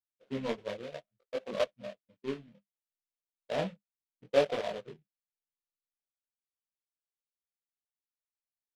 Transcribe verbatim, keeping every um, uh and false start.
سفينة صغيرة أنت تاكل قطمة قطمتين فاهم وتاكل على طول.